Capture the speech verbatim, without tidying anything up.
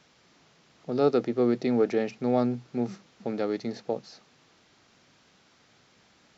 although the people waiting were drenched no one moved from their waiting spots